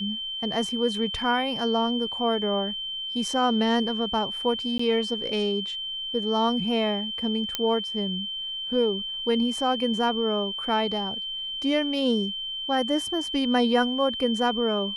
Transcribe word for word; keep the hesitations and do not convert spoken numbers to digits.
And as he was retiring along the corridor, he saw a man of about forty years of age, with long hair, coming towards him, who, when he saw Genzaburo, cried out, "Dear me! Why, this must be my young lord Genzaburo,